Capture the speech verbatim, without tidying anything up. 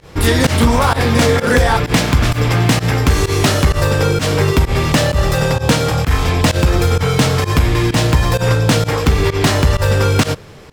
Интеллектуальный рэп.